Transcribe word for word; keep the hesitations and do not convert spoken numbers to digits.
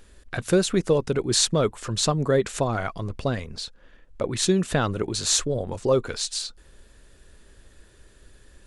At first we thought that it was smoke from some great fire on the plains, but we soon found that it was a swarm of locusts.